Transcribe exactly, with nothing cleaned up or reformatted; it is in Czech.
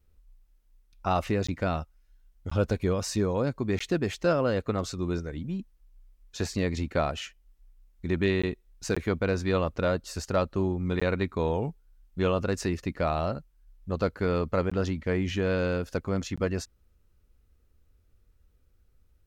A Afia říká, no hele, tak jo, asi jo, jako běžte, běžte, ale jako nám se to vůbec nelíbí. Přesně jak říkáš. Kdyby Sergio Pérez vyjel na trať se ztrátou miliardy kol, vyjel na trať safety car, no tak pravidla říkají, že v takovém případě